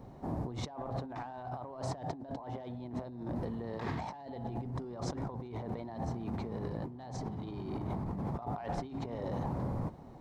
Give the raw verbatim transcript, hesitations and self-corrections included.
وشاورت مع رؤساء تنبت جايين فهم الحالة اللي قدوا يصلحوا بيها بينات ذيك الناس اللي وقعت ذيك